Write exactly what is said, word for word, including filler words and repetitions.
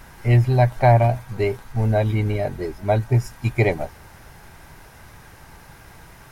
Es la cara de una línea de esmaltes y cremas.